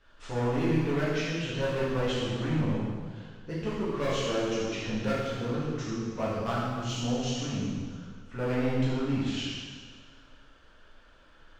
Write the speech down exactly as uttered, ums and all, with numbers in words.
For leaving directions at every place with Grimaud, they took a crossroads which conducted the little troop by the bank of a small stream flowing into the Lys.